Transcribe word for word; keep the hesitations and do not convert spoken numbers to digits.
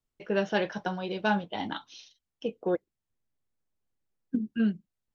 くださる方もいればみたいな、結構、うんうん。